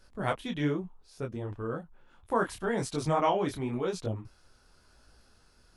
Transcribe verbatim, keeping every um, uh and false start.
"Perhaps you do," said the Emperor, "for experience does not always mean wisdom."